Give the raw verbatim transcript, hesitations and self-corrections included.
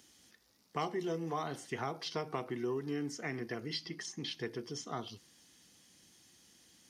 Babylon war als die Hauptstadt Babyloniens eine der wichtigsten Städte des Asch.